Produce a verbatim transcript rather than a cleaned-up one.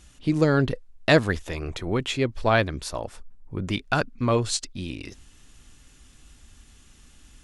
He learned everything to which he applied himself with the utmost ease.